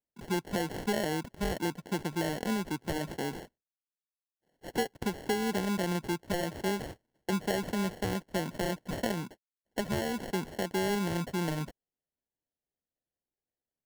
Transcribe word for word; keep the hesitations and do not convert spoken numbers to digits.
Glucose slowed, partly because of low energy pulses. Strips of food and energy pulses, inflation of five point five percent, have rose since February nineteen ninety.